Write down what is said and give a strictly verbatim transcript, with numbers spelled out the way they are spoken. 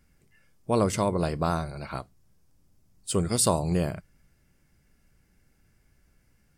ว่าเราชอบอะไรบ้างนะครับส่วนข้อสองเนี่ย